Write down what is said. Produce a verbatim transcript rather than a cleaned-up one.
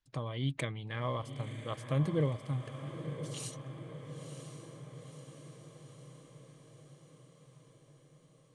Estaba ahí, caminaba bastante, bastante, pero bastante.